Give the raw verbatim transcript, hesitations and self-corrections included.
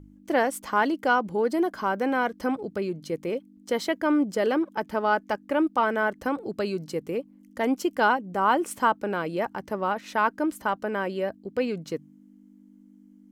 अत्र स्थालिका भोजनखादनार्थम् उपयुज्यते, चषकं जलम् अथवा तक्रं पानार्थम् उपयुज्यते, कञ्चिका दाल् स्थापनाय अथवा शाकं स्थापनाय उपयुज्यते।